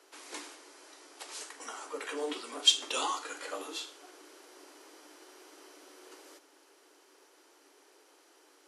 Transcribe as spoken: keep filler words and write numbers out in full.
Now I've got to come on to the much darker colours.